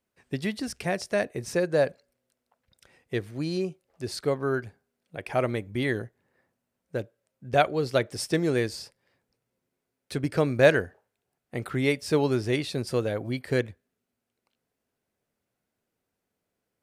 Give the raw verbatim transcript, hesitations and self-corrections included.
Did you just catch that? It said that if we discovered like how to make beer, that that was like the stimulus to become better and create civilization so that we could